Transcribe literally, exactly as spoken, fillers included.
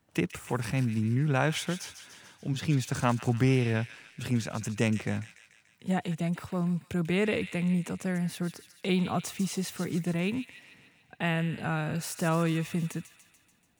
tip voor degene die nu luistert? Om misschien eens te gaan proberen, misschien eens aan te denken. Ja, ik denk gewoon proberen. Ik denk niet dat er een soort één advies is voor iedereen. En uh, stel je vindt het